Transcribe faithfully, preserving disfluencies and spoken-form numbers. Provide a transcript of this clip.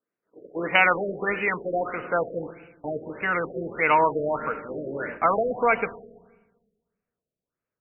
We've had a really busy and productive session, and I sincerely appreciate all of the effort. I would also like to